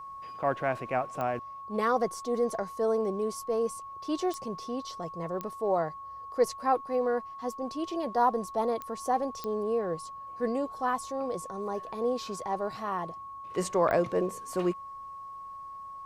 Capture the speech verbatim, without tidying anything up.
car traffic outside. Now that students are filling the new space, teachers can teach like never before. Chris Krautkramer has been teaching at Dobyns-Bennett for seventeen years. Her new classroom is unlike any she's ever had. This door opens so we